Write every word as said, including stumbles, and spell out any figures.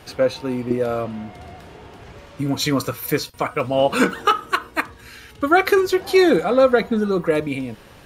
especially the um. He wants, she wants to fist fight them all. But raccoons are cute. I love raccoons with little grabby hands.